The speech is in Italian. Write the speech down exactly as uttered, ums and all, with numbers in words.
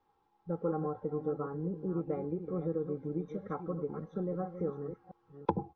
Dopo la morte di Giovanni, i ribelli posero dei giudici a capo della sollevazione.